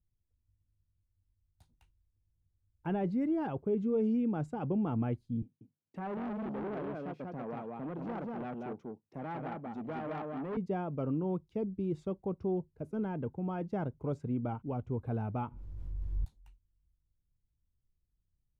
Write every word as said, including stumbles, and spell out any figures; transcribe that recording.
A Najeriya akwai jihohi masu abin mamaki, tarihi da wuraren shakatawa kamar jihar Filato, Taraba, Jigawa, Neja, Borno, Kebbi, Sokoto, Katsina da kuma jihar Cross River wato Calabar.